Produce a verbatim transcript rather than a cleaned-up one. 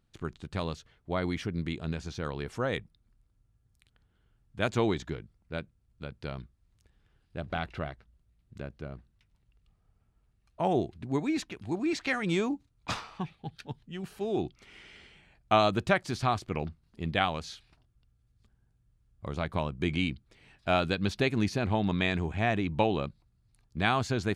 experts to tell us why we shouldn't be unnecessarily afraid. That's always good. That that um, that backtrack. That uh, oh, were we were we scaring you? You fool! Uh, the Texas hospital in Dallas, or as I call it, Big E, uh, that mistakenly sent home a man who had Ebola, now says they